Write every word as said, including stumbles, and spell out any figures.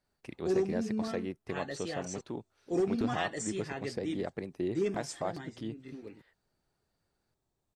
Que você que Oromummaan consegue ter uma haadha absorção siyaasa. muito, muito Oromummaa haadha rápida e si você haa consegue gadhiifnu. aprender Deemaas mais fácil do harmaasni que hundinuu waliin.